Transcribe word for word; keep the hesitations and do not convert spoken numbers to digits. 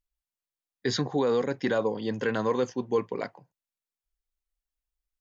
Es un jugador retirado y entrenador de fútbol polaco.